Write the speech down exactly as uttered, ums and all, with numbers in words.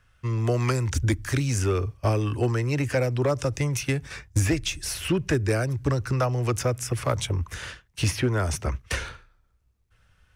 moment de criză al omenirii care a durat, atenție, zeci, sute de ani până când am învățat să facem chestiunea asta.